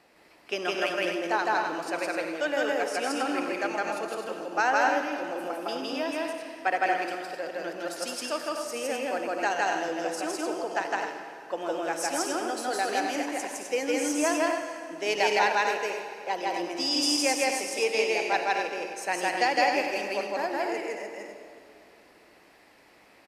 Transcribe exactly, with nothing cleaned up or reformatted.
que nos reinventamos, como se reinventó la educación, nos reinventamos nosotros como padres, como familias, para que nuestro, nuestros hijos sean conectados a la educación como tal, como educación, no solamente asistencia de la parte alimenticia, si se quiere, la parte sanitaria, que es muy importante.